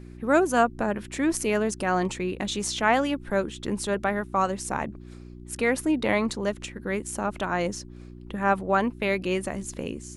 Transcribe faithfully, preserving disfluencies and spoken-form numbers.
He rose up out of true sailor's gallantry as she shyly approached and stood by her father's side, scarcely daring to lift her great soft eyes to have one fair gaze at his face.